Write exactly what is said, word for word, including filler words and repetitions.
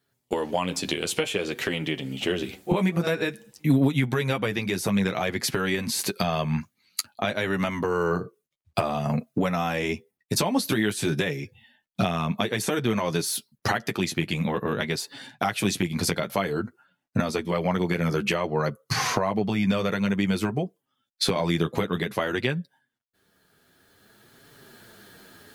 or wanted to do, especially as a Korean dude in New Jersey. Well, I mean, but that, that you, what you bring up, I think, is something that I've experienced. Um, I, I remember uh, when I, it's almost three years to the day, um, I, I started doing all this, practically speaking, or, or I guess actually speaking, because I got fired. And I was like, do I want to go get another job where I probably know that I'm going to be miserable? So I'll either quit or get fired again.